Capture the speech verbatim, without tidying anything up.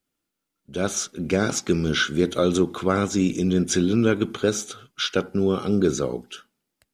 Das Gasgemisch wird also quasi in den Zylinder gepresst, statt nur angesaugt.